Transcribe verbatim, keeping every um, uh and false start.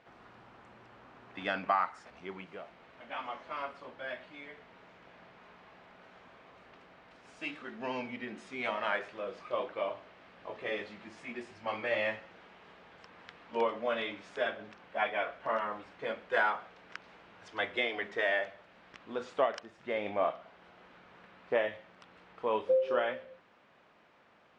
the unboxing. Here we go. I got my console back here. Secret room you didn't see on Ice Loves Coco. Okay, as you can see, this is my man, Lord one eighty-seven. Guy got a perm, he's pimped out. That's my gamer tag. Let's start this game up. Okay, close the tray.